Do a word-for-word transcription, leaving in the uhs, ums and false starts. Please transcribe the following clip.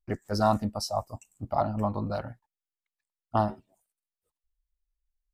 più pesante in passato, mi pare, a Londonderry. Ah,